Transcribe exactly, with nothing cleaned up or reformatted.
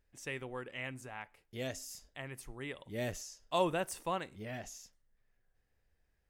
say the word Anzac. Yes. And it's real. Yes. Oh, that's funny. Yes.